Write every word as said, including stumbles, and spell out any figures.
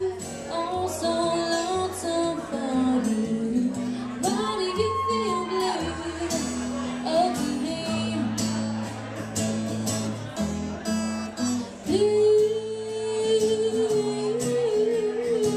Oh, so lonesome for you. Why do you feel blue over me? Blue.